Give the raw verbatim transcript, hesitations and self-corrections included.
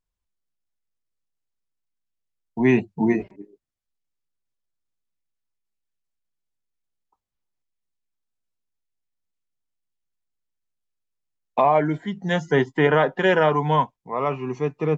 Oui, oui, ah, le fitness, c'est c'est ra- très rarement. Voilà, je le fais très,